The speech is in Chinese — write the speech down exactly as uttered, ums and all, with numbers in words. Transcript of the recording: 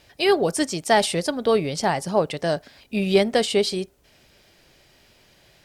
因为我自己在学这么多语言下来之后，我觉得语言的学习